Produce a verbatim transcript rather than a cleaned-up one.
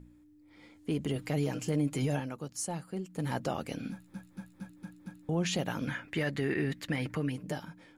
Vi brukar egentligen inte göra något särskilt den här dagen. År sedan bjöd du ut mig på middag